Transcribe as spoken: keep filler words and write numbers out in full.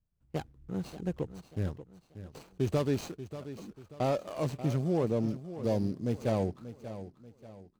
Ja, dat klopt. Ja. Dus dat is, dus dat is uh, als ik je zo hoor, dan, dan met jou, met jou, met jou